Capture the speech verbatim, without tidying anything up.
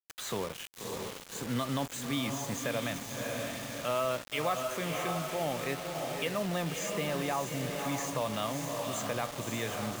pessoas. Não, não percebi isso, sinceramente. Uh, eu acho que foi um filme bom. Eu, eu não me lembro se tem ali algum twist ou não. Tu se calhar poderias-me